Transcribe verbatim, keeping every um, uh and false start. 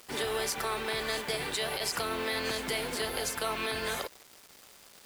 It's coming, a danger, it's coming, a danger, it's coming up.